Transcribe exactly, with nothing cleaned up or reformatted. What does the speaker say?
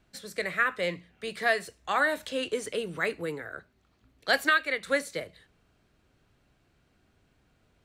this was going to happen because R F K is a right-winger. Let's not get it twisted.